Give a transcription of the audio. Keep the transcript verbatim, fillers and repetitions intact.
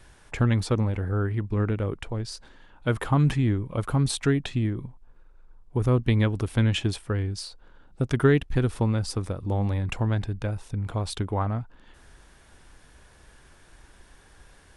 Turning suddenly to her, he blurted out twice, "I've come to you, I've come straight to you," without being able to finish his phrase, that the great pitifulness of that lonely and tormented death in Costaguana